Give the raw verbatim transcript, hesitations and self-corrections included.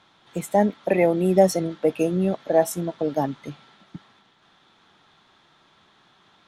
Están reunidas en un pequeño racimo colgante.